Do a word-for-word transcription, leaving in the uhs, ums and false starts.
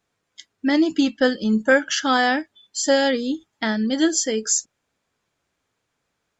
Many people in Berkshire, Surrey and Middlesex